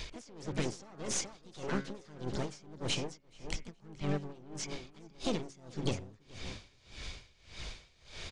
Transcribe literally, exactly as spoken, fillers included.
As soon as the prince saw this, he came out from his hiding place in the bushes, picked up one pair of wings, and hid himself again.